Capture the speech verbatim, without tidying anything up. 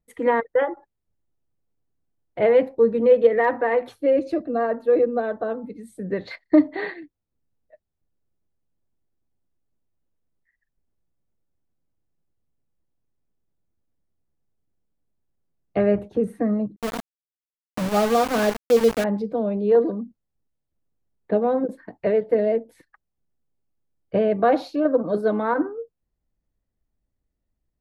Eskilerden, evet, bugüne gelen belki de çok nadir oyunlardan birisidir. Evet, kesinlikle. Vallahi harika, evet, bence de oynayalım. Tamam, evet, evet. Ee, başlayalım o zaman.